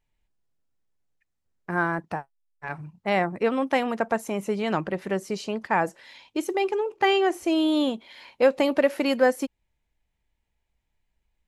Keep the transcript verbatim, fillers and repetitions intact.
Ah, tá. É, eu não tenho muita paciência de ir, não. Prefiro assistir em casa. E se bem que não tenho, assim. Eu tenho preferido assistir.